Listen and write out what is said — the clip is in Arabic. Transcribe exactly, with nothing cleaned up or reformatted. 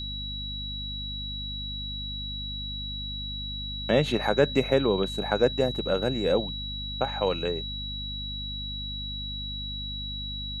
ماشي، الحاجات دي حلوة بس الحاجات دي هتبقى غالية قوي، صح ولا ايه؟